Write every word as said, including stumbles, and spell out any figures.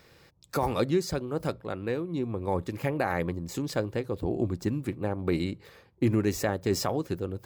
Còn ở dưới sân nói thật là nếu như mà ngồi trên khán đài mà nhìn xuống sân thấy cầu thủ u mười chín Việt Nam bị Indonesia chơi xấu thì tôi nói